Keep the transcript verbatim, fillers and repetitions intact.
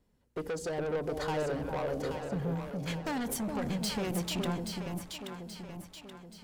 because they're a little bit higher in quality. Mm-hmm. But it's important too that you don't